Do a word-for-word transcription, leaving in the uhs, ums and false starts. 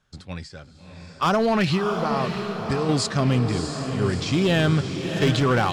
twenty-seven. I don't want to hear about bills coming due. You're a G M, figure it out.